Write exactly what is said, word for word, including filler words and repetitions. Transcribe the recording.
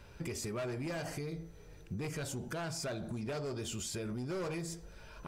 que se va de viaje, deja su casa al cuidado de sus servidores,